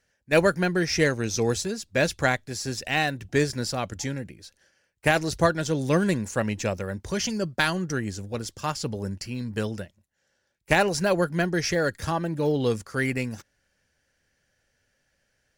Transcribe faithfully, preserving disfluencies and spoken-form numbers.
Network members share resources, best practices, and business opportunities. Catalyst partners are learning from each other and pushing the boundaries of what is possible in team building. Catalyst Network members share a common goal of creating